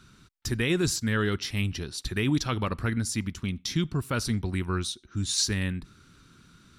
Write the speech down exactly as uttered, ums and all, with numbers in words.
Today, the scenario changes. Today, we talk about a pregnancy between two professing believers who sinned.